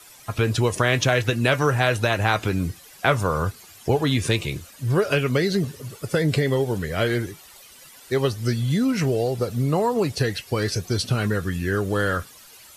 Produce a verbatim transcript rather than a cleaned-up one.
happen to a franchise that never has that happen ever. What were you thinking? An amazing thing came over me. I, it was the usual that normally takes place at this time every year, where